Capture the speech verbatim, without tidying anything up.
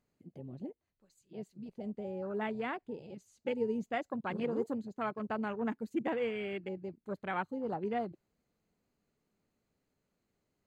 Sentémosle. Pues sí, es Vicente Olaya, que es periodista, es compañero, de hecho nos estaba contando alguna cosita de, de, de pues, trabajo y de la vida de